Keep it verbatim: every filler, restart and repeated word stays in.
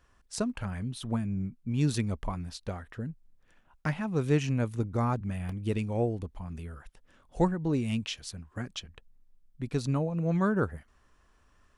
Sometimes, when musing upon this doctrine, I have a vision of the God-man getting old upon the earth, horribly anxious and wretched, because no one will murder him.